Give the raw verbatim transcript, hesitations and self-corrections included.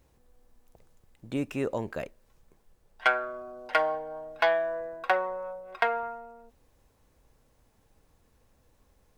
琉球音階。